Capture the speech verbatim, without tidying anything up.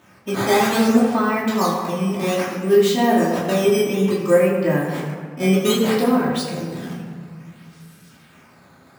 It then was a fire talking and blue shadows faded into gray dust and even stars came down.